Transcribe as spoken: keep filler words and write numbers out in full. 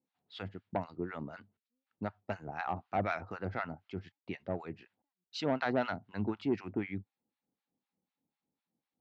算是爆了个热门。那本来啊，白百合的事儿呢，就是点到为止，希望大家呢能够借助对于